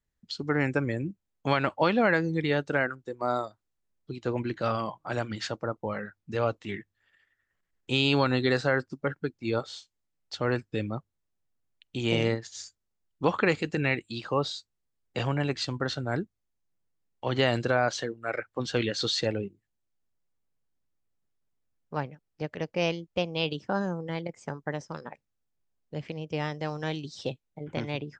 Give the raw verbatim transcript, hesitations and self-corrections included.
Súper bien también. Bueno, hoy la verdad que quería traer un tema un poquito complicado a la mesa para poder debatir. Y bueno, yo quería saber tus perspectivas sobre el tema. Y Sí. es, ¿vos crees que tener hijos es una elección personal o ya entra a ser una responsabilidad social hoy día? Bueno, yo creo que el tener hijos es una elección personal. Definitivamente uno elige el tener